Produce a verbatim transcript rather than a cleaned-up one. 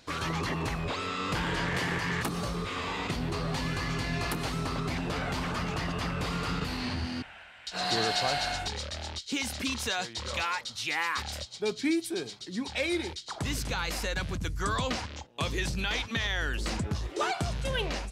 His pizza got jacked. The pizza, you ate it. This guy set up with the girl of his nightmares. Why are you doing this?